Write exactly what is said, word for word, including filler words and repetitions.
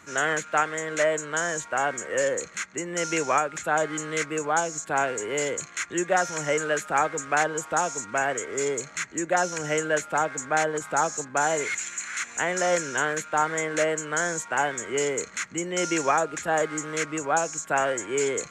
Nothing stop me, ain't letting nothing stop me, yeah. This nigga be walking talk, this nigga be walking talk, yeah. You got some hate, let's talk about it, let's talk about it, yeah. You got some hate, let's talk about it, let's talk about it. I ain't letting nothing stop me, ain't letting nothing stop me, yeah. This nigga be walking talk, this nigga be walking talk, yeah.